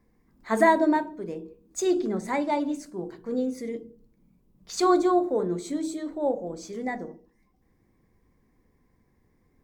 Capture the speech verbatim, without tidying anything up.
ハザードマップで地域の災害リスクを確認する、気象情報の収集方法を知るなど、